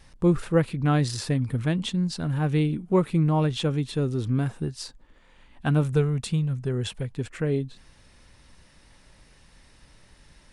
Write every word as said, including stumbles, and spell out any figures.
Both recognize the same conventions and have a working knowledge of each other's methods and of the routine of their respective trades.